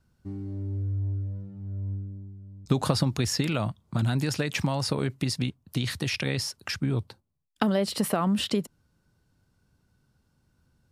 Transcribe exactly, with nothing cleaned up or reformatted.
Lukas und Priscilla, wann habt ihr das letzte Mal so etwas wie Dichtestress gespürt? Am letzten Samstag.